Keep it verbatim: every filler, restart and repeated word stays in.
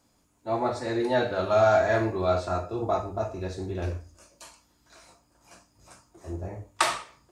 Nomor serinya adalah M dua satu empat empat tiga sembilan. Enteng.